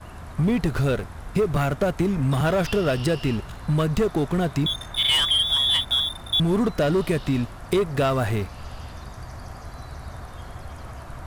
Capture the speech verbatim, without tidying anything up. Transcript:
मिठघर हे भारतातील महाराष्ट्र राज्यातील मध्य कोकणातील मुरुड तालुक्यातील एक गाव आहे.